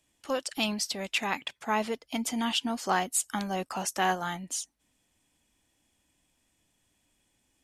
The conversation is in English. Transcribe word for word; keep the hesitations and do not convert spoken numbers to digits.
Put aims to attract private international flights and low-cost airlines.